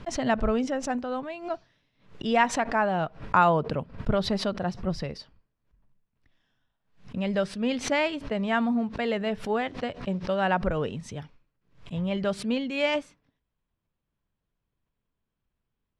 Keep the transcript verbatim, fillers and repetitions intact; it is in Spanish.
en la provincia de Santo Domingo y ha sacado a otro, proceso tras proceso. En el dos mil seis teníamos un P L D fuerte en toda la provincia. En el dos mil diez